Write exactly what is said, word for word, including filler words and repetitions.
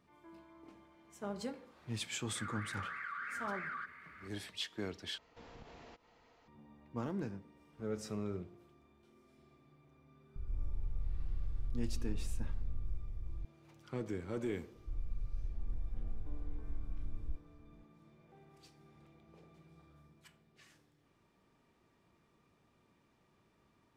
Savcım. Geçmiş olsun komiser. Sağ olun. Herifim çıkıyor dışarı. Bana mı dedin? Evet, sana dedim. Geç değişse. Hadi, hadi.